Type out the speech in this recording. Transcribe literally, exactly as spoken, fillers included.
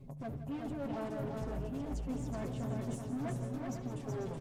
The Android Auto is a hands-free smart charger with smart voice control.